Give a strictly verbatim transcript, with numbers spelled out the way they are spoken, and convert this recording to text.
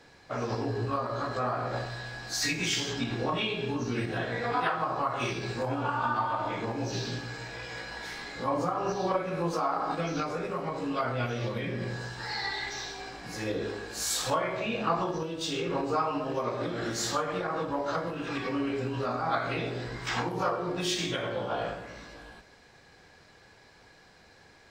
রহমতুল্লাহ রাখাটা স্মৃতিশক্তি অনেক দূর বেড়ে যায়। আল্লাহ পাকের রহমত, আল্লাহ পাকের রহমত। রমজান মুবারকের রোজা ইমাম গাজ্জালী রহমাতুল্লাহি আলাইহি বলেন যে ছয়টি আদব রয়েছে রমজান মুবারকের, এই ছয়টি আদব রক্ষা করে যদি কোনো ব্যক্তি রোজা না রাখে, রোজার উদ্দেশ্যেই ব্যাহত হয়।